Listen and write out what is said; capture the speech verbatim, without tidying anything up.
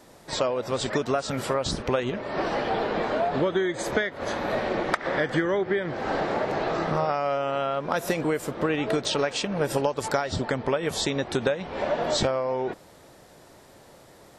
So it was a good lesson for us to play here. What do you expect at European? Um, I think we have a pretty good selection. We have a lot of guys who can play. You've seen it today. So.